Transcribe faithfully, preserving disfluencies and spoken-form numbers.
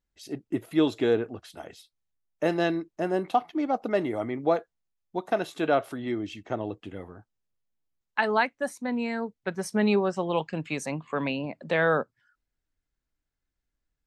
It, it feels good. It looks nice. And then, and then talk to me about the menu. I mean, what, what kind of stood out for you as you kind of looked it over? I liked this menu, but this menu was a little confusing for me. There,